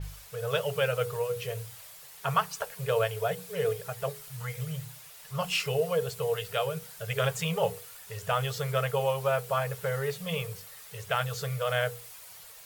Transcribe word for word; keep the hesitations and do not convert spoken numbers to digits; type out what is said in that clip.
with a little bit of a grudge, and a match that can go anyway, really. I don't really, I'm not sure where the story's going. Are they going to team up? Is Danielson going to go over by nefarious means? Is Danielson going to